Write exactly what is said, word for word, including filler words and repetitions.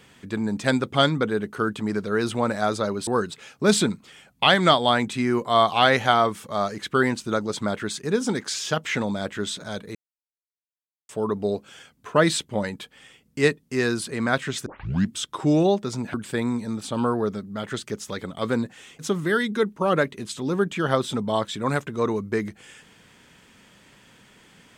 I didn't intend the pun, but it occurred to me that there is one as I was words. Listen, I am not lying to you. Uh, I have uh, experienced the Douglas mattress. It is an exceptional mattress at a affordable price point. It is a mattress that keeps cool, doesn't have a thing in the summer where the mattress gets like an oven. It's a very good product. It's delivered to your house in a box. You don't have to go to a big